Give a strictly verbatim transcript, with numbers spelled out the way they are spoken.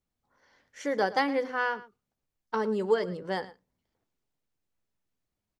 是的，但是他啊，你问你问。